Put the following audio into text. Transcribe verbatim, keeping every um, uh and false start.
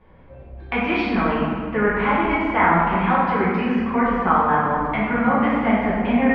Additionally, the repetitive sound can help to reduce cortisol levels and promote a sense of inner